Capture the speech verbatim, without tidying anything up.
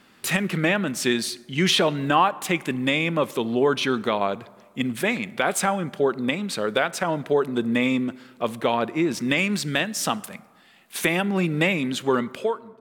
Ten Commandments is, you shall not take the name of the Lord your God in vain. That's how important names are. That's how important the name of God is. Names meant something. Family names were important.